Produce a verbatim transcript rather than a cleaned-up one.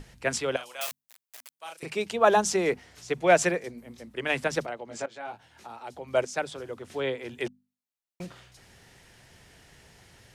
que han sido elaborados. ¿Qué, qué balance se puede hacer en, en, en primera instancia para comenzar ya a, a conversar sobre lo que fue el... el...